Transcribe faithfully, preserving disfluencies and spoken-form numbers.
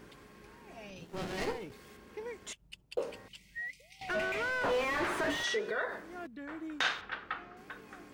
Hey. Hey. Come here. And some sugar. You're dirty.